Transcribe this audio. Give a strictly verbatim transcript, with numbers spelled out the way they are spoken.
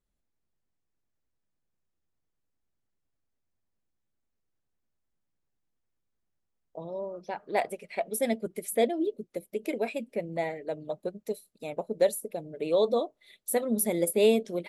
اه لا لا، دي كانت حاجة. بصي انا كنت في ثانوي كنت افتكر واحد كان لما كنت في يعني باخد درس كان رياضه بسبب المثلثات